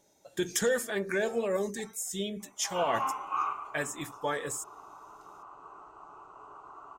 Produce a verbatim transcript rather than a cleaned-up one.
The turf and gravel around it seemed charred, as if by a